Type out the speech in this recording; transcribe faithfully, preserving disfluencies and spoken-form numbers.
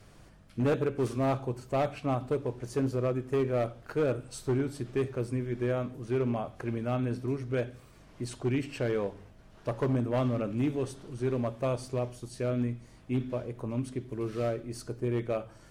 ne prepozna kot takšna, to je pa predvsem zaradi tega, ker storilci teh kaznivih dejanj oziroma kriminalne združbe izkoriščajo tako imenovano ranljivost oziroma ta slab socialni in pa ekonomski položaj, iz katerega